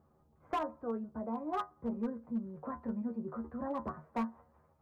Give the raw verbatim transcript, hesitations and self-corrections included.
Salto in padella per gli ultimi quattro minuti di cottura alla pasta.